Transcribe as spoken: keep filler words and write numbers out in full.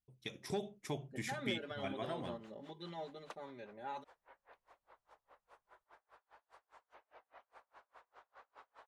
Ya çok çok düşük bir Sanmıyorum ben ihtimal var umudun ama olduğunu. Umudun olduğunu sanmıyorum ya.